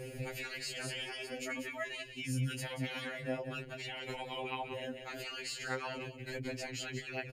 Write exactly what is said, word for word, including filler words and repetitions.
I feel like Jesse is trophy worthy. He's the top guy right now, but I feel like I'll go out with him. I feel like Stroud could potentially be like